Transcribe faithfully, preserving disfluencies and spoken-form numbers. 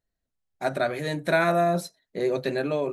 a través de entradas, eh, obtener lo-